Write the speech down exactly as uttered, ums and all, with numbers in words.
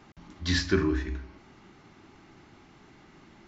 дистрофик